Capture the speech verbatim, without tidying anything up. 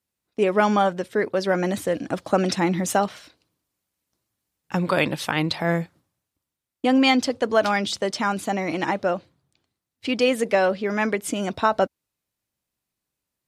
The aroma of the fruit was reminiscent of Clementine herself. I'm going to find her. Young man took the blood orange to the town center in Ipoh. A few days ago, he remembered seeing a pop-up